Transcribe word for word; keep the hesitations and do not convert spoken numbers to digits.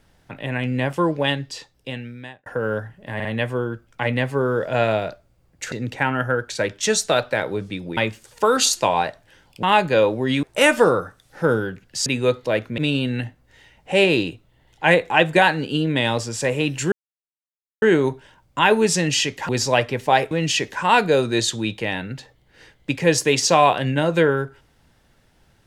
And I never went and met her. I never, I never uh, tried to encounter her because I just thought that would be weird. My first thought, Lago, were you ever heard somebody looked like me? I mean, hey, I, I've gotten emails that say, hey, Drew, Drew, I was in Chicago. It was like if I was in Chicago this weekend because they saw another